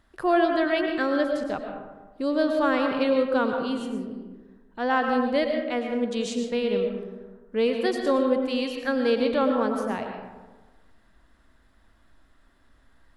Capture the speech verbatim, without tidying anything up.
cord of the ring and lift it up. You will find it will come easily. Aladdin did as the magician bade him, raised the stone with ease and laid it on one side.